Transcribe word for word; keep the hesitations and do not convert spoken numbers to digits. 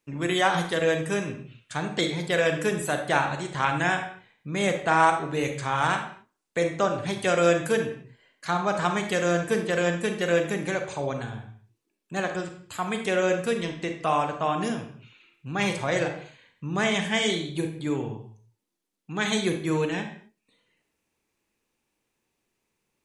วิริยะให้เจริญขึ้นขันติให้เจริญขึ้นสัจจะอธิษฐานนะเมตตาอุเบกขาเป็นต้นให้เจริญขึ้นคำว่าทำให้เจริญขึ้นเจริญขึ้นเจริญขึ้นก็เรียกภาวนานั่นแหละคือทำให้เจริญขึ้นอย่างติดต่อและต่อเนื่องไม่ถอยละไม่ให้หยุดอยู่ไม่ให้หยุดอยู่นะ